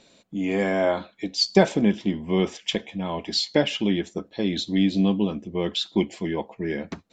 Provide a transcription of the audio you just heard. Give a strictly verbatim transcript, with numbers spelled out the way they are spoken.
Yeah, it's definitely worth checking out, especially if the pay is reasonable and the work's good for your career.